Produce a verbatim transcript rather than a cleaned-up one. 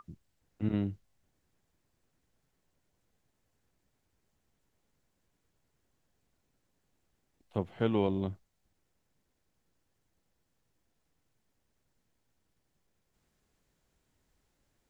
امم. طب حلو والله.